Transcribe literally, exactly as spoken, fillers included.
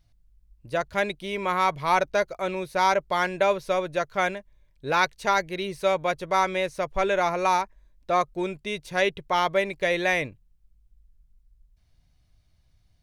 जखन कि महाभारतक अनुसार पाण्डवसभ जखन लाक्षागृहसँ बचबामे सफल रहलाह तऽ कुन्ती छठि पाबनि कयलनि।